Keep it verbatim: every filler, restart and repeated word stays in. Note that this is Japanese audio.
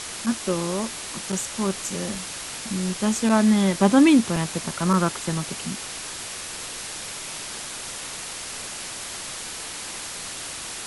あと、あとスポーツ。うん、私はね、バドミントンやってたかな、学生の時に。